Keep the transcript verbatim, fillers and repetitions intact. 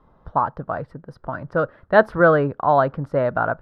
plot device at this point. So that's really all I can say about it.